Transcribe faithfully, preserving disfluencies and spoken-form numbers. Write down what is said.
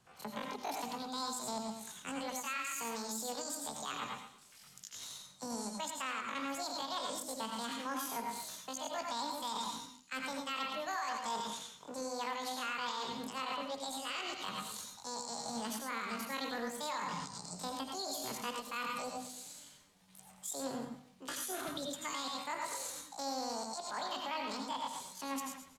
statunitensi, anglosassoni, sioniste, chiaro. E questa paranoia imperialistica che ha mosso queste potenze a tentare più volte di rovesciare la Repubblica Islamica e, e, e la, sua, la sua rivoluzione. I tentativi sono stati fatti sì, da subito, ecco, e, e poi naturalmente sono